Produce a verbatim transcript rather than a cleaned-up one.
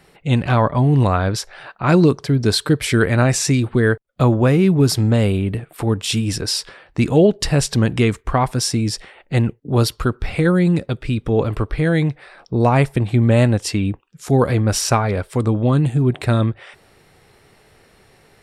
In our own lives, I look through the scripture and I see where a way was made for Jesus. The Old Testament gave prophecies and was preparing a people and preparing life and humanity for a Messiah, for the one who would come